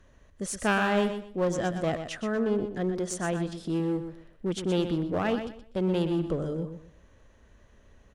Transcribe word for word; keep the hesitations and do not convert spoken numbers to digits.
The sky was of that charming, undecided hue, which may be white and may be blue.